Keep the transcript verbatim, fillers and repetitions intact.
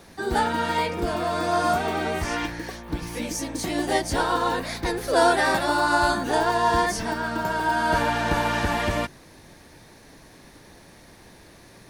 Light glows, we face into the dawn and float out on the tide.